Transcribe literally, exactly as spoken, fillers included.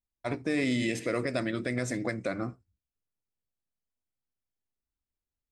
arte y espero que también lo tengas en cuenta, ¿no?